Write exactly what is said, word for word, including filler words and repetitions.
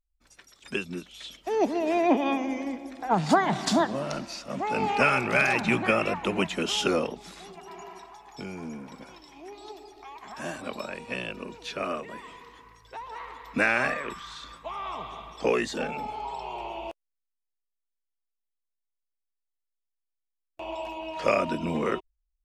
Business. Want something done right, you gotta do it yourself. Hmm. How do I handle Charlie? Knives. Poison. Card didn't work.